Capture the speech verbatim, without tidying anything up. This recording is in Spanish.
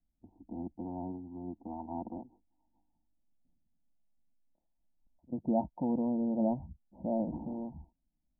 Si te ahí te amarras. Pero qué asco, bro, de verdad. O sea, eso...